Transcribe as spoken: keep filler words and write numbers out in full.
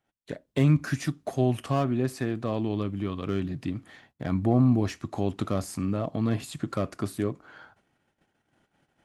Ya en küçük koltuğa bile sevdalı olabiliyorlar, öyle diyeyim. Yani bomboş bir koltuk aslında. Ona hiçbir katkısı yok.